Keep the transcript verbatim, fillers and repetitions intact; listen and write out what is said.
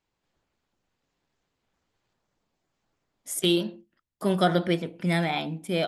Sì, concordo pe- pienamente.